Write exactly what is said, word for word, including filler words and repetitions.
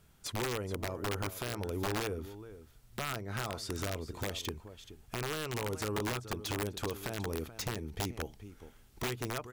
It's worrying about where her family will live. Buying a house is out of the question, and landlords are reluctant to rent to a family of ten people. Breaking up